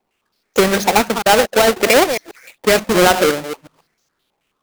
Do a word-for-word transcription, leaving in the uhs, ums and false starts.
que nos han aceptado cuál crees que ha sido la peor.